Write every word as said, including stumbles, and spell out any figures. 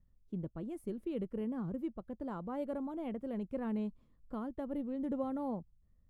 இந்த பையன் செல்ஃபி எடுக்கிறேன்னு அருவி பக்கத்துல அபாயகரமான இடத்துல நிக்கிறானே, கால் தவறி விழுந்துடுவானோ?